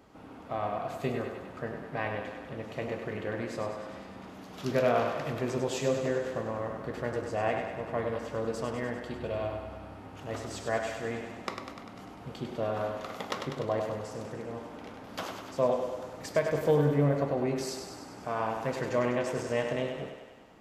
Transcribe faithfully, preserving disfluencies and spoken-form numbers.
uh, a fingerprint magnet, and it can get pretty dirty. So we got an invisible shield here from our good friends at Zag. We're probably going to throw this on here and keep it uh, nice and scratch-free, and keep the keep the life on this thing pretty well. So expect the full review in a couple weeks. Uh, thanks for joining us. This is Anthony.